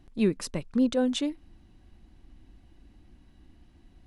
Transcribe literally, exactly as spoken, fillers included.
You expect me, don't you?